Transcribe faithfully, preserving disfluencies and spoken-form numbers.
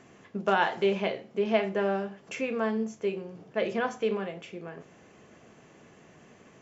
but they had they have the three months thing like you cannot stay more than three months